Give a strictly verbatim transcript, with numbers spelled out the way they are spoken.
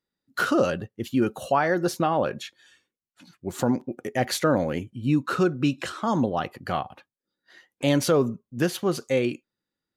could, if you acquire this knowledge from externally, you could become like God. And so this was a